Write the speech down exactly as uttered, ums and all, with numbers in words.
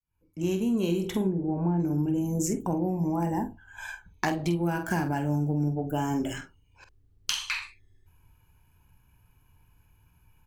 ly'erinnya erituumibwa omwana omulenzi oba omuwala addibwako abalongo mu Buganda.